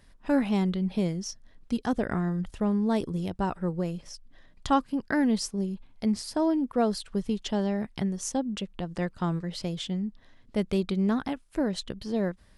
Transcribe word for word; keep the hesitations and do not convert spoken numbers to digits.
her hand in his, the other arm thrown lightly about her waist, talking earnestly and so engrossed with each other and the subject of their conversation that they did not at first observe